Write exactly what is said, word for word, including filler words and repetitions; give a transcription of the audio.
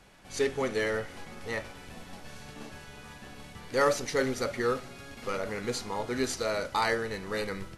Save point there. Yeah. There are some treasures up here, but I'm gonna miss them all. They're just uh, iron and random